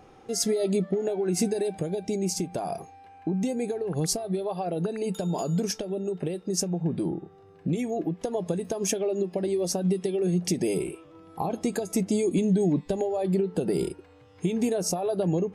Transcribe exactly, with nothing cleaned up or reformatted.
ಯಶಸ್ವಿಯಾಗಿ ಪೂರ್ಣಗೊಳಿಸಿದರೆ ಪ್ರಗತಿ ನಿಶ್ಚಿತ. ಉದ್ಯಮಿಗಳು ಹೊಸ ವ್ಯವಹಾರದಲ್ಲಿ ತಮ್ಮ ಅದೃಷ್ಟವನ್ನು ಪ್ರಯತ್ನಿಸಬಹುದು. ನೀವು ಉತ್ತಮ ಫಲಿತಾಂಶಗಳನ್ನು ಪಡೆಯುವ ಸಾಧ್ಯತೆಗಳು ಹೆಚ್ಚಿದೆ. ಆರ್ಥಿಕ ಸ್ಥಿತಿಯು ಇಂದು ಉತ್ತಮವಾಗಿರುತ್ತದೆ. ಹಿಂದಿನ ಸಾಲದ ಮರು